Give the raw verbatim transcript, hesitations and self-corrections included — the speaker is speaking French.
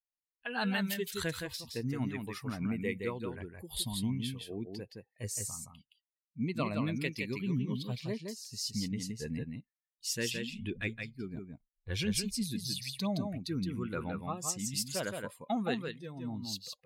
Elle a même fait très fort cette année en décrochant la médaille d'or de la course en ligne sur route S cinq. Mais dans la même catégorie, une autre athlète s'est signalée cette année. Il s'agit de Heidi Gauguin. La jeune cycliste de dix-huit ans, amputée au niveau de l'avant-bras, s'est illustrée à la fois en valide et en handisport.